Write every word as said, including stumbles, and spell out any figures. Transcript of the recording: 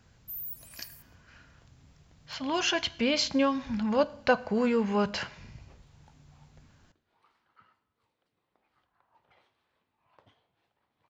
Слушать песню вот такую вот.